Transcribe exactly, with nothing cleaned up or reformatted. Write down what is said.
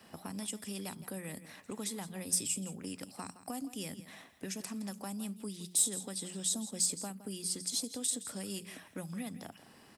的话，那就可以两个人，如果是两个人一起去努力的话，观点，比如说他们的观念不一致，或者说生活习惯不一致，这些都是可以容忍的。